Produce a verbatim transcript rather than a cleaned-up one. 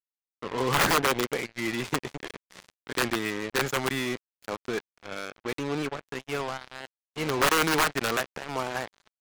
Oh, dah lepak lagi. Then they, then somebody shouted, uh, wedding only once a year, what? You know, wedding only once in a lifetime, what?